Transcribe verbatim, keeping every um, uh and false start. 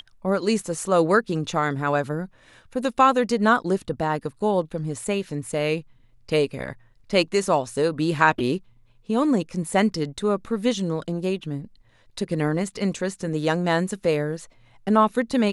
or at least a slow-working charm, however, for the father did not lift a bag of gold from his safe and say, "Take her, take this also, be happy." He only consented to a provisional engagement, took an earnest interest in the young man's affairs, and offered to make